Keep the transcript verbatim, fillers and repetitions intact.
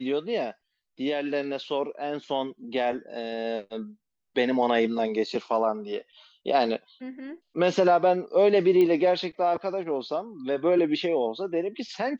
biliyordu ya. Diğerlerine sor, en son gel e, benim onayımdan geçir falan diye. Yani Hı hı. mesela ben öyle biriyle gerçekten arkadaş olsam ve böyle bir şey olsa derim ki sen